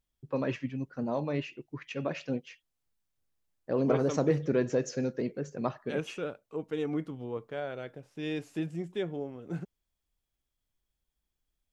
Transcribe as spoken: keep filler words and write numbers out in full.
upar mais vídeo no canal, mas eu curtia bastante. Eu lembrava essa, dessa abertura de Zetsui no Tempest, é marcante. Essa opening é muito boa, caraca, você desenterrou, mano.